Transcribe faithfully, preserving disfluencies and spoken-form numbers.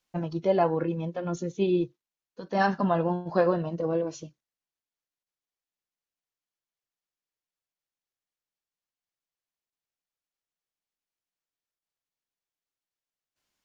que me quite el aburrimiento. No sé si tú tengas como algún juego en mente o algo así.